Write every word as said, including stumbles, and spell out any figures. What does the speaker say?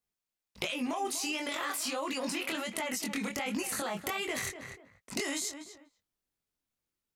De emotie en de ratio die ontwikkelen we tijdens de puberteit niet gelijktijdig. Dus